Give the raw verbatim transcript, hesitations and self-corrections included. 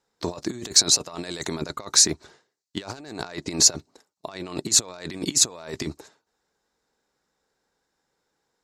tuhatyhdeksänsataaneljäkymmentäkaksi ja hänen äitinsä, Ainon isoäidin isoäiti,